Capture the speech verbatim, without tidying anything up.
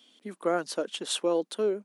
You've grown such a swell too.